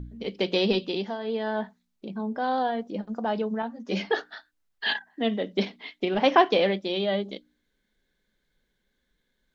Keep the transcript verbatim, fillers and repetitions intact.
Chị, chị thì chị hơi ờ, chị không có chị không có bao dung lắm chị nên là chị chị thấy khó chịu rồi chị, ờ, chị